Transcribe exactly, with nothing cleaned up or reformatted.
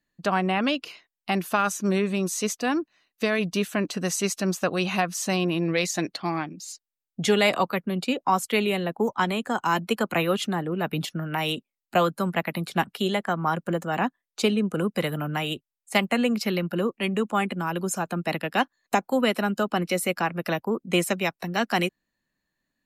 dynamic and fast-moving system, very different to the systems that we have seen in recent times. July ఒకటి నుంచి ఆస్ట్రేలియన్లకు అనేక ఆర్థిక ప్రయోజనాలు లభించనున్నాయి. ప్రభుత్వం ప్రకటించిన కీలక మార్పుల ద్వారా చెల్లింపులు పెరగనున్నాయి. సెంట్రలింక్ చెల్లింపులు రెండు పాయింట్ నాలుగు శాతం పెరగగా తక్కువ వేతనంతో పనిచేసే కార్మికులకు దేశవ్యాప్తంగా కనీస